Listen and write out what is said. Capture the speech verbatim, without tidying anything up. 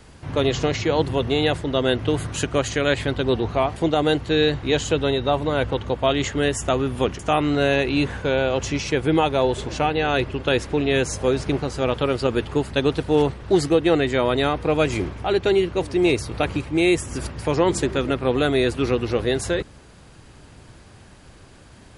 Konieczności odwodnienia fundamentów przy kościele Świętego Ducha. Fundamenty jeszcze do niedawna, jak odkopaliśmy, stały w wodzie. Stan ich oczywiście wymagał osuszania i tutaj wspólnie z Wojewódzkim Konserwatorem Zabytków tego typu uzgodnione działania prowadzimy. Ale to nie tylko w tym miejscu. Takich miejsc tworzących pewne problemy jest dużo, dużo więcej.